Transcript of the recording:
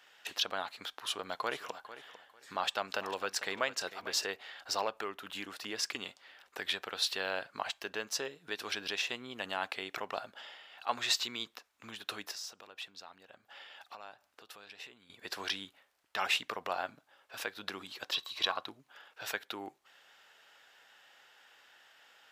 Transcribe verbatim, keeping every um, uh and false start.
že třeba nějakým způsobem jako rychle. Máš tam ten lovecký mindset, aby si zalepil tu díru v té jeskyni. Takže prostě máš tendenci vytvořit řešení na nějaký problém. A můžeš s tím jít, můžeš do toho jít se sebe lepším záměrem. Ale to tvoje řešení vytvoří další problém v efektu druhých a třetích řádů, v efektu